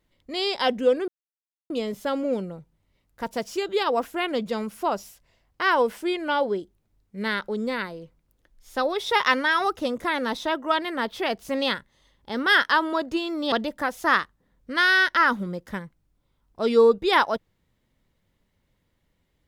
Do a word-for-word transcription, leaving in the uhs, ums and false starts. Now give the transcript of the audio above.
ne aduonu mmiɛnsa mu no, katakye bi a wɔfrɛ no John Foss a ofiri Norway na onyae. Sɛ wohwɛ anaa wokenkan n'ahyɛgorɔ ne n'atwerɛtene a, ɛma amodin ne ɔde kasa na ahomeka. Ɔyɛ obi a